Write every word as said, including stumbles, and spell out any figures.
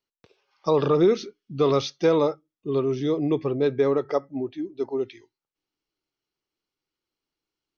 Al revers de l'estela l'erosió no permet veure cap motiu decoratiu.